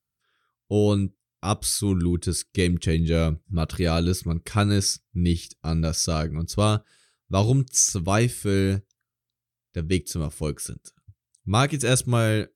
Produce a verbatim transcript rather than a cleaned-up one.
und absolutes Gamechanger-Material ist. Man kann es nicht anders sagen. Und zwar, warum Zweifel der Weg zum Erfolg sind. Mag jetzt erstmal